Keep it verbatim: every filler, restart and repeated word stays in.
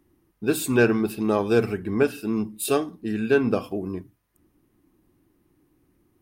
D asnermes neɣ d rregmat, netta yellan d axewn-iw.